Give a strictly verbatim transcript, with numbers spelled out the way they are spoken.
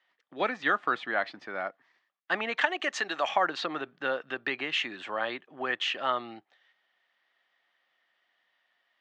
What is your first reaction to that? I mean, it kind of gets into the heart of some of the, the, the big issues, right? Which, um,